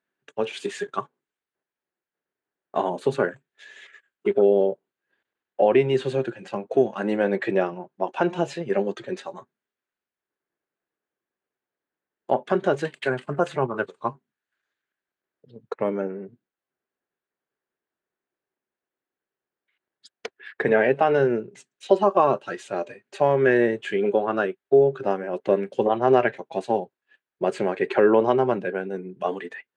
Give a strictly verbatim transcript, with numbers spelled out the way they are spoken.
도와줄 수 있을까? 어 소설. 이거 어린이 소설도 괜찮고 아니면은 그냥 막 판타지 이런 것도 괜찮아. 어 판타지? 그래 판타지로 한번 해 볼까? 음 그러면 그냥 일단은 서 서사가 다 있어야 돼. 처음에 주인공 하나 있고 그다음에 어떤 고난 하나를 겪어서 마지막에 결론 하나만 내면은 마무리돼.